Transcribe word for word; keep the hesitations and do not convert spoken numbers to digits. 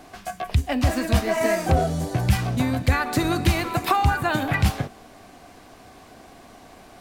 And this is what he said. You got to get the poison.